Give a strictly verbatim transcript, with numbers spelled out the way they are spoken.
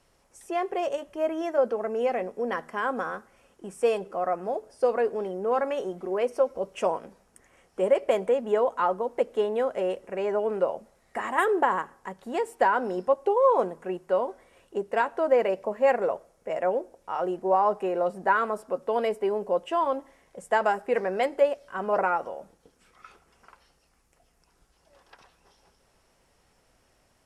Siempre he querido dormir en una cama y se encaramó sobre un enorme y grueso colchón. De repente vio algo pequeño y redondo. ¡Caramba! ¡Aquí está mi botón!, gritó y trató de recogerlo, pero, al igual que los demás botones de un colchón, estaba firmemente amarrado.